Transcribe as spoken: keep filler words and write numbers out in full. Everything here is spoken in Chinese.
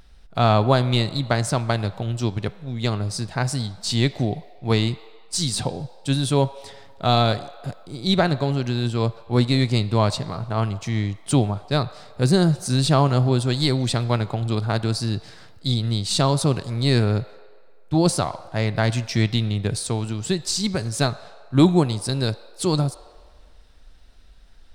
呃外面一般上班的工作比较不一样的是，它是以结果为计酬，就是说，呃，一般的工作就是说我一个月给你多少钱嘛，然后你去做嘛，这样。可是呢，直销呢，或者说业务相关的工作，它就是以你销售的营业额多少来来去决定你的收入。所以基本上，如果你真的做到